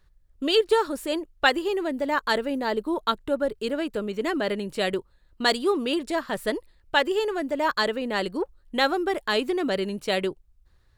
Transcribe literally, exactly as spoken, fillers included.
మీర్జా హుసేన్ పదిహేను వందల అరవై నాలుగు అక్టోబర్ ఇరవై తొమ్మిదిన మరణించాడు మరియు మీర్జా హసన్ పదిహేను వందల అరవై నాలుగు నవంబర్ ఐదున మరణించాడు.